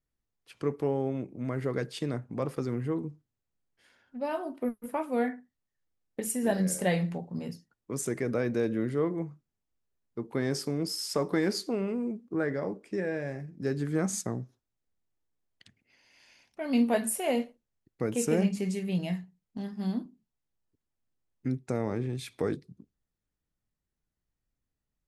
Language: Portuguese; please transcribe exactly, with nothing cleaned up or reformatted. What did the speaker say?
Te propor um- uma jogatina. Bora fazer um jogo? Vamos, por favor. Precisando É, distrair um pouco mesmo. você quer dar a ideia de um jogo? Eu conheço um, só conheço um legal que é de adivinhação. Por mim, pode ser. O Pode que que a ser? gente adivinha? Uhum. Então, a gente pode.